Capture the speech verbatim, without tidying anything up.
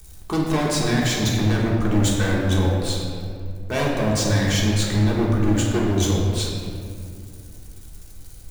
Good thoughts and actions can never produce bad results. Bad thoughts and actions can never produce good results.